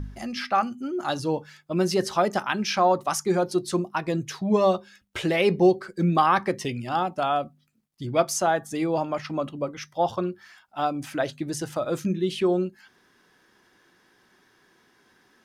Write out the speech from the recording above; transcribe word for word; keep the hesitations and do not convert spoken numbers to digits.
entstanden? Also wenn man sich jetzt heute anschaut, was gehört so zum Agentur-Playbook im Marketing? Ja, da die Website, S E O haben wir schon mal drüber gesprochen, ähm, vielleicht gewisse Veröffentlichungen.